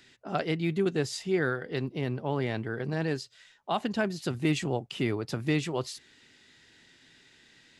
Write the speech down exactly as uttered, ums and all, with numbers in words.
uh, and you do this here in, in Oleander, and that is oftentimes it's a visual cue. It's a visual, it's